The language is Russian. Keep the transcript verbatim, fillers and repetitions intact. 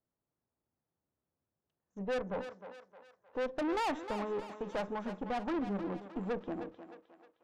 Sberbox, ты понимаешь, что мы сейчас можем тебя выдернуть и выкинуть?